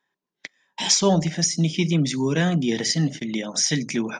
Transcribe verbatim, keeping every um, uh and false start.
Ḥṣu d ifassen-ik i d imezwura i d-yersen fell-i, sel-d lewḥuc.